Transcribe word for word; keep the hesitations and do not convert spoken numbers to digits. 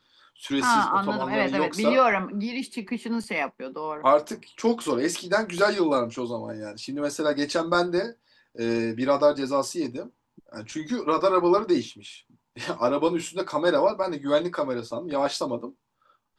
Süresiz ha, otobanların evet, evet. yoksa. Biliyorum. Giriş çıkışını şey yapıyor, doğru. Artık çok zor. Eskiden güzel yıllarmış o zaman yani. Şimdi mesela geçen ben de e, bir radar cezası yedim. Yani çünkü radar arabaları değişmiş. Arabanın üstünde kamera var. Ben de güvenlik kamerası sandım. Yavaşlamadım.